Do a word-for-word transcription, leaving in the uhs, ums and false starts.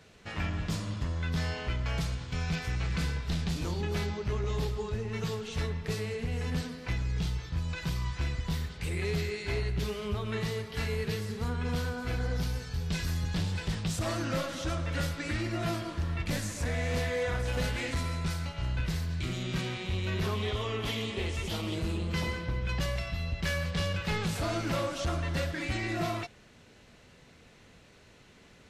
No, no lo puedo yo creer, que tú no me quieres más. Solo yo te pido que seas feliz y no me olvides a mí. Solo yo te pido.